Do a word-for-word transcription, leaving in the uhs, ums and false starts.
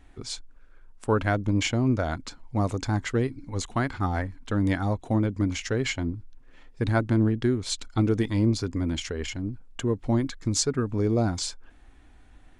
For it had been shown that, while the tax rate was quite high during the Alcorn administration, it had been reduced under the Ames administration to a point considerably less.